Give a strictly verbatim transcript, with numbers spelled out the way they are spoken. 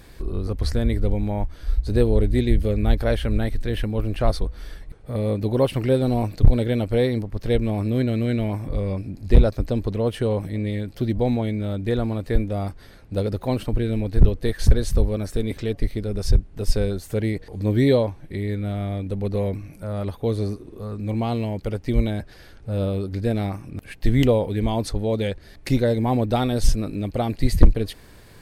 zaposlenih, da bomo zadevo uredili v najkrajšem, najhitrejšem možnem času. Dolgoročno gledano tako ne gre naprej in bo potrebno nujno, nujno delati na tem področju in tudi bomo in delamo na tem, da, da, da končno pridemo do teh sredstev v naslednjih letih in da, da, se, da se stvari obnovijo in da bodo lahko za normalno operativne glede na število odjemalcev vode, ki ga imamo danes napram tistim pred